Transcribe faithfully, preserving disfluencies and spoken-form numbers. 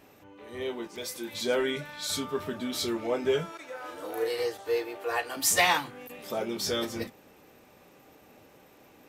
We're here with Mister Jerry, super producer Wonder. You know what it is, baby. Platinum Sound. Platinum Sounds in